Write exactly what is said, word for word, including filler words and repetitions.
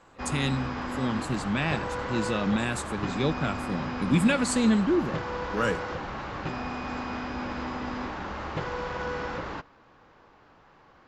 Ten forms his mask, his uh, mask for his yokai form. And we've never seen him do that. Right.